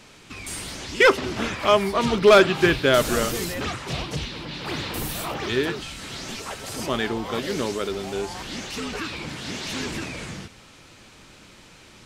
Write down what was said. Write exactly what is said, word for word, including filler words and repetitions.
I'm, I'm glad you did that, bro. Bitch. Come on, Iruka, you know better than this.